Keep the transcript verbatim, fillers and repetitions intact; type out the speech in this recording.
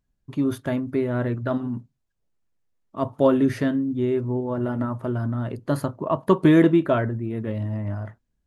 कि उस टाइम पे यार एकदम, अब पॉल्यूशन ये वो वाला ना फलाना इतना सबको, अब तो पेड़ भी काट दिए गए हैं यार।